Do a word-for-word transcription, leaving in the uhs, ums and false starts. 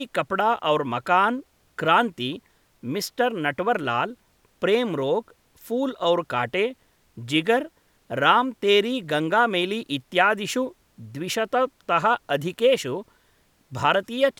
कपड़ा और मकान, क्रांति, मिस्टर नटवरलाल, प्रेम रोग, फूल और कांटे, जिगर, राम तेरी गंगा मैली इत्यादिषु द्विशततः अधिकेषु भारतीय